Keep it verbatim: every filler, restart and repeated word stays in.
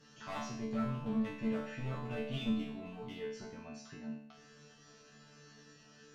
Straße gegangen, um entweder für oder gegen die Homo-Ehe zu demonstrieren.